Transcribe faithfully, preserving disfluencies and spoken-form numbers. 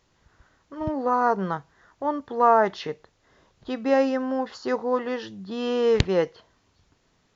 Ну ладно, он плачет. Тебя ему всего лишь девять.